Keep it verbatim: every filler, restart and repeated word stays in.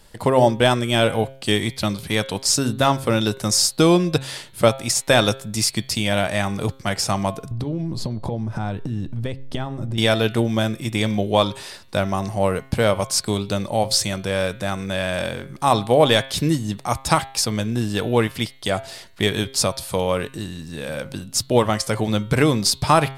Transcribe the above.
koranbränningar och yttrandefrihet åt sidan för en liten stund för att istället diskutera en uppmärksammad dom som kom här i veckan. Det gäller domen i det mål där man har prövat skulden avseende den eh, allvarliga knivattack som en nioårig flicka blev utsatt för i, eh, vid spårvagnsstationen Brunnspark